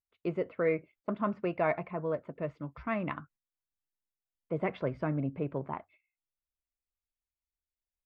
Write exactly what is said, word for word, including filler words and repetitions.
Is it through, sometimes we go, okay, well, it's a personal trainer. There's actually so many people that